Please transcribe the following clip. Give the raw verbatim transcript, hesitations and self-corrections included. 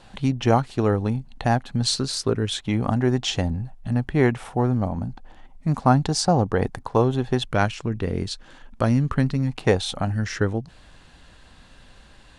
He jocularly tapped Missus Sliderskew under the chin, and appeared, for the moment, inclined to celebrate the close of his bachelor days by imprinting a kiss on her shriveled